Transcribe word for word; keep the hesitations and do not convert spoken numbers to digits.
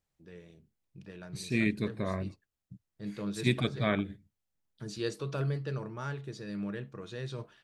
de, de la Sí, Administración de total. Justicia. Entonces, Sí, parce, total. sí es totalmente normal que se demore el proceso,